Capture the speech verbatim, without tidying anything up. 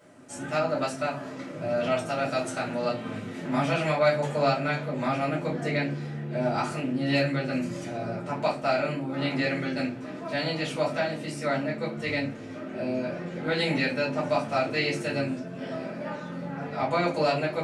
Тағы да басқа жарыстарға қатысқан болатынмын. Мағжан Жұмабаев оқуларына, Мағжаны көптеген ақын нелерін білдім, таппақтарын, өлеңдерін білдім. Және де Шуақтайын фестивалінде көптеген өлеңдерді, таппақтарды естідім. Абай оқуларына